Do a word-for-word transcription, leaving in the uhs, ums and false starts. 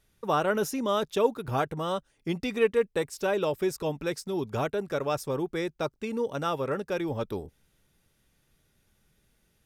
વારાણસીમાં ચૌકઘાટમાં integrated textile office કોમ્પ્લેક્સનું ઉદ્ઘાટન કરવા સ્વરૂપે તકતીનું અનાવરણ કર્યું હતું.